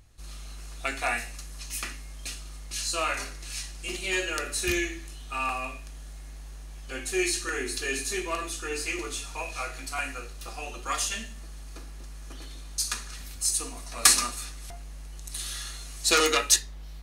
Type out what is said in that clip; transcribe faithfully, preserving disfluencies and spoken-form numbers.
Okay, so in here there are two uh, there are two screws. There's two bottom screws here which uh, contain the, to hold the brush in. It's still not close enough. So we've got